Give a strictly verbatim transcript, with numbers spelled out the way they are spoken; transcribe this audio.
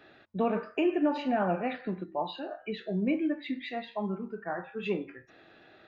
Door het internationale recht toe te passen is onmiddellijk succes van de routekaart verzekerd.